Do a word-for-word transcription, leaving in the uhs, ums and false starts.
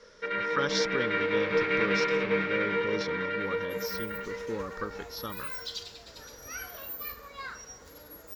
A fresh spring began to burst from the very bosom of what had seemed before a perfect summer.